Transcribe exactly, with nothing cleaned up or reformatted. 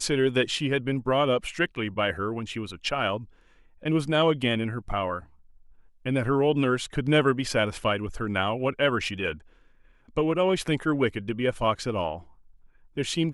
consider that she had been brought up strictly by her when she was a child, and was now again in her power, and that her old nurse could never be satisfied with her now, whatever she did, but would always think her wicked to be a fox at all. There seemed